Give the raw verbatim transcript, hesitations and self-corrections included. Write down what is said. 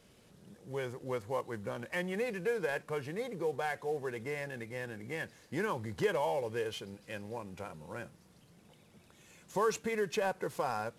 with with what we've done. And you need to do that because you need to go back over it again and again and again. You know, get all of this in, in one time around. First Peter chapter five,